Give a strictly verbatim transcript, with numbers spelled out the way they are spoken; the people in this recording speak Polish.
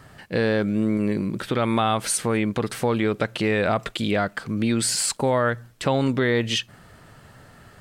która ma w swoim portfolio takie apki jak Muse Score, Tonebridge,